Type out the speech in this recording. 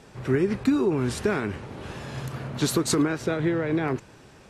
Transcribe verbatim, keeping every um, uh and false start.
Pretty cool when it's done. Just looks a mess out here right now.